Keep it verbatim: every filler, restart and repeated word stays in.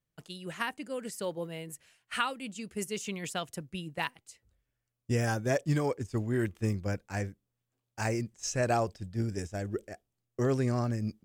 Okay, you have to go to Sobelman's. How did you position yourself to be that? Yeah, that, you know, it's a weird thing, but I I set out to do this. I early on in